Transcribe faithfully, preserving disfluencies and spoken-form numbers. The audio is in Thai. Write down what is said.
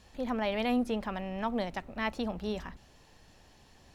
พี่ทำอะไรไม่ได้จริงๆค่ะมันนอกเหนือจากหน้าที่ของพี่ค่ะ